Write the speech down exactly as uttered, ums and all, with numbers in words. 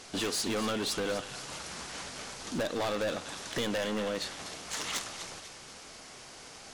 You'll see, you'll notice that uh, that a lot of that thinned out anyways.